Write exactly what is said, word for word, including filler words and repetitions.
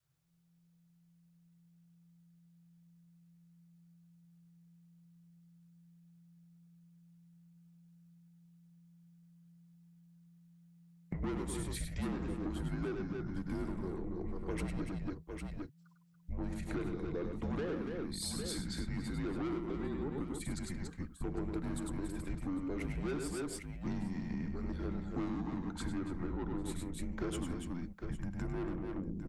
Bueno, si, si tienen la posibilidad de tener una, una parrilla, parrilla, modificar la altura, sería, sería bueno también, ¿no? Pero si es que, es que aguantarías con este tipo de parrillas y manejar el juego, creo que sería lo mejor, ¿no? Si, sin caso de, de, de tener